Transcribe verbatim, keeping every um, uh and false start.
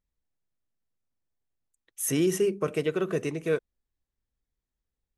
Sí, sí, porque yo creo que tiene que